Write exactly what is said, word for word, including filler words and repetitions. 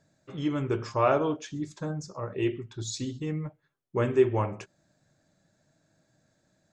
Even the tribal chieftains are able to see him when they want to.